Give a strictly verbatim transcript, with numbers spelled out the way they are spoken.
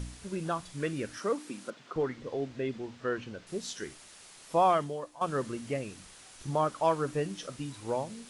Probably not many a trophy, but according to Old Mabel's version of history, far more honorably gained, to mark our revenge of these wrongs.